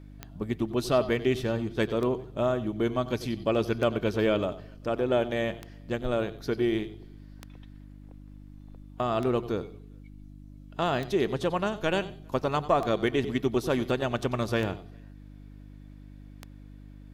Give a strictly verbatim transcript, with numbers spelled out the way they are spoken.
Begitu besar bandage ya, saya taruh, ah, you memang kasih balas dendam dekat saya lah. Tak adalah Nek, janganlah sedih. Ah, halo doktor. Ah, Encik, macam mana keadaan? Kau tak nampak ke bandage begitu besar, you tanya macam mana saya?